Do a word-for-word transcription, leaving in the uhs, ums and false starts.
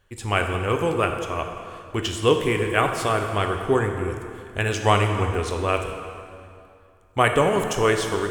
to my Lenovo laptop, which is located outside of my recording booth and is running Windows eleven. My D A W of choice for